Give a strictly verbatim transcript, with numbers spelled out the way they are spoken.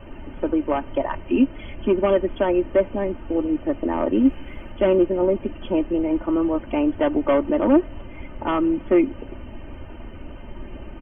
for Live Life Get Active. She's one of Australia's best-known sporting personalities. Jane is an Olympic champion and Commonwealth Games double gold medalist. Um, so